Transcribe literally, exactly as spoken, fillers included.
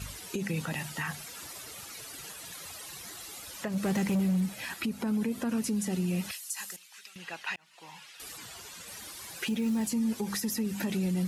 이글거렸다. 땅바닥에는 빗방울이 떨어진 자리에 작은 구덩이가 파였고 비를 맞은 옥수수 이파리에는